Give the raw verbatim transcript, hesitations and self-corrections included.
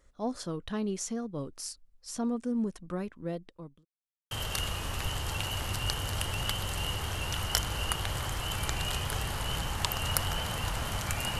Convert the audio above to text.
Also tiny sailboats, some of them with bright red or blue.